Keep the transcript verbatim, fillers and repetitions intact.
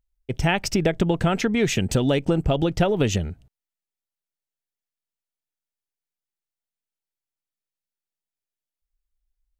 a tax-deductible contribution to Lakeland Public Television.